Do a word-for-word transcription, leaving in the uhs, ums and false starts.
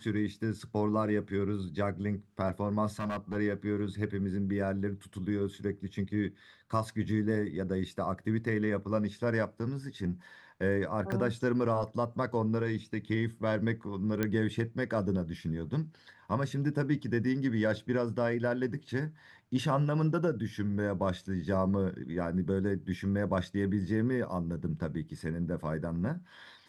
sürü işte sporlar yapıyoruz. Juggling, performans sanatları yapıyoruz. Hepimizin bir yerleri tutuluyor sürekli çünkü kas gücüyle ya da işte aktiviteyle yapılan işler yaptığımız için e, Evet. arkadaşlarımı rahatlatmak, onlara işte keyif vermek, onları gevşetmek adına düşünüyordum. Ama şimdi tabii ki dediğin gibi yaş biraz daha ilerledikçe iş anlamında da düşünmeye başlayacağımı, yani böyle düşünmeye başlayabileceğimi anladım tabii ki senin de faydanla.